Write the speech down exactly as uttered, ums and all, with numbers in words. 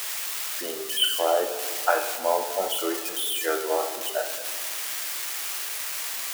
being described as Malta's richest geographic asset.